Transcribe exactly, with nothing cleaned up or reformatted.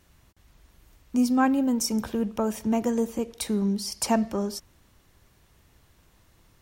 These monuments include both megalithic tombs, temples,